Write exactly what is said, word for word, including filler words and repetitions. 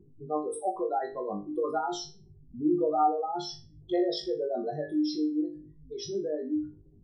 tehát az akadálytalan utazás, munkavállalás, kereskedelem lehetőségét, és növeljük